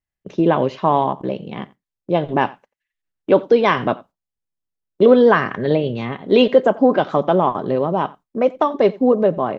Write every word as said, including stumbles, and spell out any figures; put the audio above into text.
ที่เราชอบอะไรเงี้ยอย่างแบบยกตัวอย่างแบบรุ่นหลานอะไรอย่างเงี้ยลี่ก็จะพูดกับเขาตลอดเลยว่าแบบไม่ต้องไปพูดบ่อย